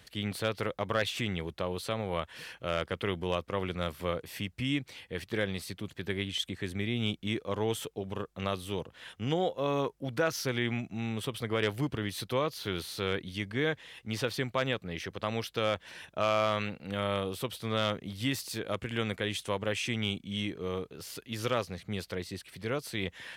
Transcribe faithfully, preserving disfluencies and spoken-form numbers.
инициатор обращения вот того самого, которое было отправлено в ФИПИ, Федеральный институт педагогических измерений, и Рособрнадзор. Но э, удастся ли, собственно говоря, выправить ситуацию с ЕГЭ, не совсем понятно еще, потому что, э, э, собственно, есть определенное количество обращений и э, с, из разных мест Российской Федерации